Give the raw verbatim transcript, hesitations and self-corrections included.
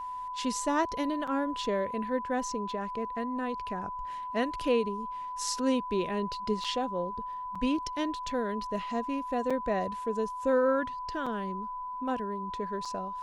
She sat in an armchair in her dressing jacket and nightcap, and Katy, sleepy and disheveled, beat and turned the heavy feather bed for the third time, muttering to herself.